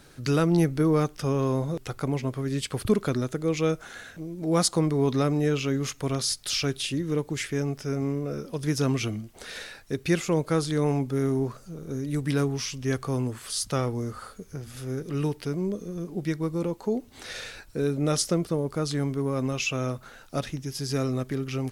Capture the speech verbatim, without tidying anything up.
Dla mnie była to taka, można powiedzieć, powtórka, dlatego że łaską było dla mnie, że już po raz trzeci w Roku Świętym odwiedzam Rzym. Pierwszą okazją był jubileusz diakonów stałych w lutym ubiegłego roku. Następną okazją była nasza archidiecezjalna pielgrzymka